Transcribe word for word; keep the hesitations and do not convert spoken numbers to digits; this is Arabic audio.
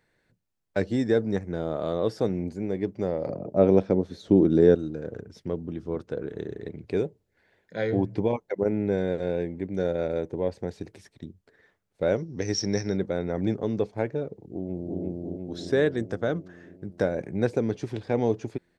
اكيد يا ابني، احنا أنا اصلا نزلنا جبنا اغلى خامة في السوق اللي هي ال- اسمها بوليفار تقريبا يعني كده. ايوه. والطباعة كمان آه، جبنا طباعة اسمها سلك سكرين، فاهم؟ بحيث ان احنا نبقى عاملين انضف حاجة و... والسعر انت فاهم. انت الناس لما تشوف الخامة وتشوف